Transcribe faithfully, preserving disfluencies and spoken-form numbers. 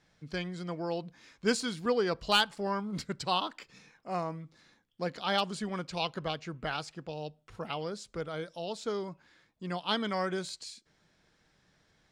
things in the world. This is really a platform to talk. Um, like I obviously want to talk about your basketball prowess, but I also, you know, I'm an artist.